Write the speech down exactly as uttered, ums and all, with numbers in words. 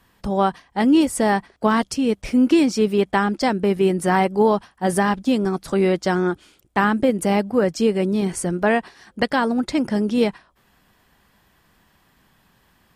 thoa angesa kwati thingen jivi tamchan bevin zaigo azabji ngang choyo jang tamben zaigo ji ge nyen sember da ka long chen khang gi